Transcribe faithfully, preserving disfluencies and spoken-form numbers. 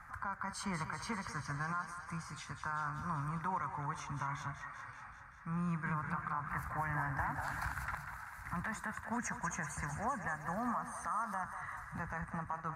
Пока качели. Качели, кстати, двенадцать тысяч. Это, ну, недорого очень даже. Мебель вот такая прикольная, да? Ну, то есть тут куча-куча всего для дома, сада. Это наподобие